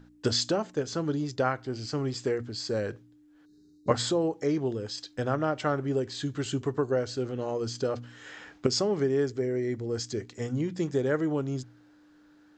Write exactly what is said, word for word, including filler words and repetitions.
the stuff that some of these doctors and some of these therapists said are so ableist, and I'm not trying to be like super, super progressive and all this stuff, but some of it is very ableistic. And you think that everyone needs,